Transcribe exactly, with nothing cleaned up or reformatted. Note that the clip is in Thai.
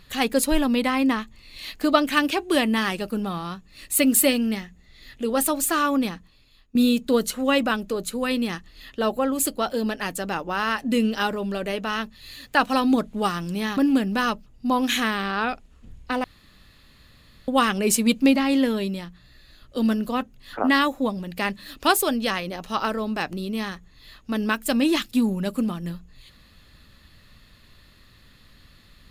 ใครก็ช่วยเราไม่ได้นะคือบางครั้งแค่เบื่อหน่ายกับคุณหมอเซ็งๆเนี่ยหรือว่าเศร้าๆเนี่ยมีตัวช่วยบางตัวช่วยเนี่ยเราก็รู้สึกว่าเออมันอาจจะแบบว่าดึงอารมณ์เราได้บ้างแต่พอเราหมดหวังเนี่ยมันเหมือนแบบมองหาอะไรหวังในชีวิตไม่ได้เลยเนี่ยเออมันก็น่าห่วงเหมือนกันเพราะส่วนใหญ่เนี่ยพออารมณ์แบบนี้เนี่ยมันมักจะไม่อยากอยู่นะคุณหมอเนอะ